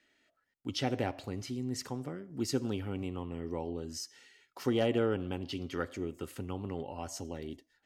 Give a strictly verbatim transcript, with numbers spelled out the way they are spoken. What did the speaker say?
We chat about plenty in this convo. We certainly hone in on her role as creator and managing director of the phenomenal Isolade